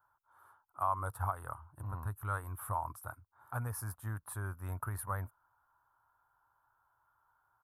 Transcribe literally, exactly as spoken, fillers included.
are much higher, in mm. particular in France then. And this is due to the increased rain?